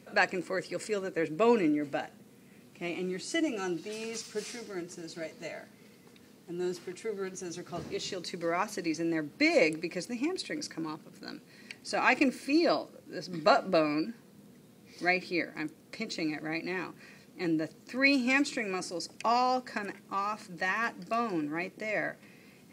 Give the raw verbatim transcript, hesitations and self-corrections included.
back and forth, you'll feel that there's bone in your butt. Okay, and you're sitting on these protuberances right there. And those protuberances are called ischial tuberosities, and they're big because the hamstrings come off of them. So I can feel this butt bone right here. I'm pinching it right now. And the three hamstring muscles all come off that bone right there.